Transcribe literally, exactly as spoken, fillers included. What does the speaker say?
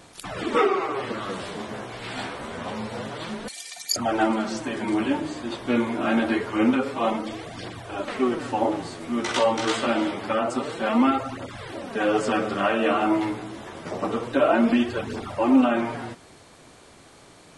Mein Name ist Stephen Williams. Ich bin einer der Gründer von äh, Fluid Forms. Fluid Forms ist eine Grazer Firma, der seit drei Jahren Produkte anbietet, online